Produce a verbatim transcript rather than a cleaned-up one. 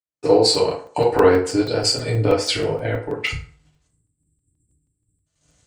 It is also operated as an industrial airport.